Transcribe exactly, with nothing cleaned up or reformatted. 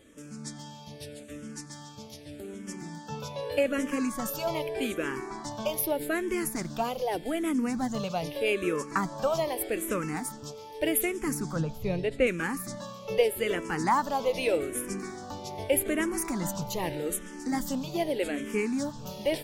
Evangelización activa. En su afán de acercar la buena nueva del Evangelio a todas las personas, presenta su colección de temas desde la Palabra de Dios. Esperamos que al escucharlos, la semilla del Evangelio dé